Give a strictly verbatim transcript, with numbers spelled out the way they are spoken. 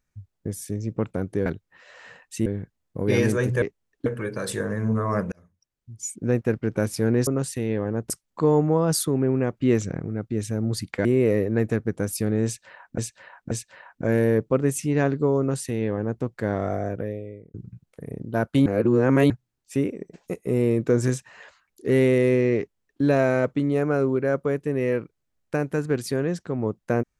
Es, es importante. Vale. Sí, eh, ¿Qué es la obviamente que interpretación en una banda? s- la interpretación es, no sé, van a, cómo asume una pieza, una pieza musical. Y eh, la interpretación es, es, es, eh, por decir algo, no sé, van a tocar eh, eh, la piña Ruda May, ¿sí? Eh, eh, entonces, eh, la piña madura puede tener tantas versiones como tantas